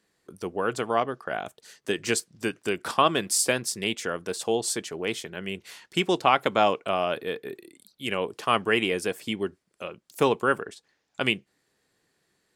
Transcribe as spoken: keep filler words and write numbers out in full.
the words of Robert Kraft, that just the, the common sense nature of this whole situation. I mean, people talk about, uh, you know, Tom Brady as if he were uh, Phillip Rivers. I mean,